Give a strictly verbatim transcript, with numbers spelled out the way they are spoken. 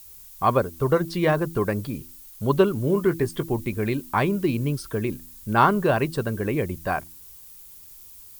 அவர் தொடர்ச்சியாகத் தொடங்கி முதல் மூன்று டெஸ்ட் போட்டிகளில் ஐந்து இன்னிங்ஸ்களில் நான்கு அரைசதங்களை அடித்தார்.